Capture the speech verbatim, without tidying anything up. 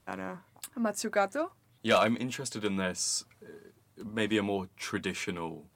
Anna Matsukato? Yeah, I'm interested in this, maybe a more traditional